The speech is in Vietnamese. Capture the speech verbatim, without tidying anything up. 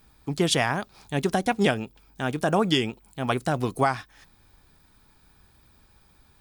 cũng chia sẻ, chúng ta chấp nhận, chúng ta đối diện và chúng ta vượt qua.